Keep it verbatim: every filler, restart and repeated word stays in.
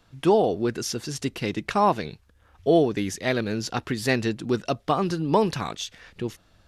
door with a sophisticated carving. All these elements are presented with abundant montage to